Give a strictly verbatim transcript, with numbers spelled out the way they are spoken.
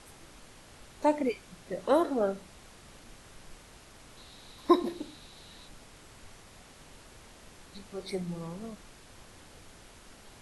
Tá acredita? Aham. De continuar.